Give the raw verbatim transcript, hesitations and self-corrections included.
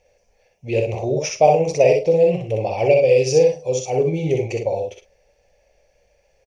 werden Hochspannungsleitungen normalerweise aus Aluminium gebaut.